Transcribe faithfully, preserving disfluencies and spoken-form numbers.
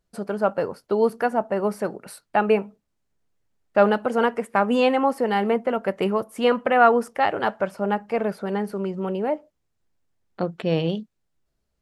otros apegos. Tú buscas apegos seguros también. O sea, una persona que está bien emocionalmente, lo que te dijo, siempre va a buscar una persona que resuena en su mismo nivel. Ok.